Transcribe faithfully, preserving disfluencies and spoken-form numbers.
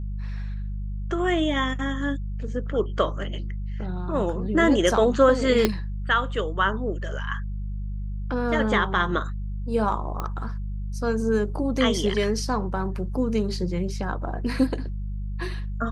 对呀，就是不懂哎。对啊，可哦，能有些那你的工长辈，作是朝九晚五的啦，要加班嗯，嘛？要啊，算是固定时哎呀，间上班，不固定时间下班。